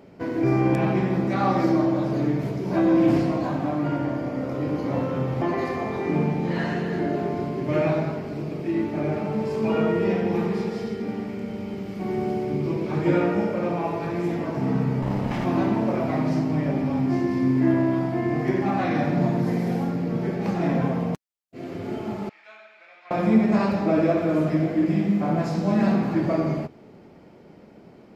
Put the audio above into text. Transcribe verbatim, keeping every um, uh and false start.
Ini kita harus belajar dalam hidup ini karena semuanya harus dibangun.